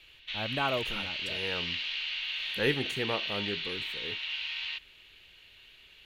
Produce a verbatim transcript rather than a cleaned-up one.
I have not opened God that yet. Damn. That even came out on your birthday.